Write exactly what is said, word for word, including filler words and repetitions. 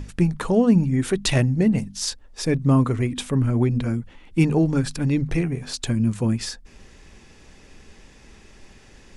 "I've been calling you for ten minutes, said Marguerite from her window, in almost an imperious tone of voice.